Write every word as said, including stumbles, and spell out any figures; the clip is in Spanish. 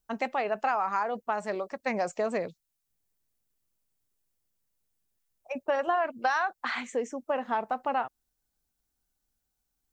antes para ir a trabajar o para hacer lo que tengas que hacer. Entonces, la verdad, ay, soy súper harta para,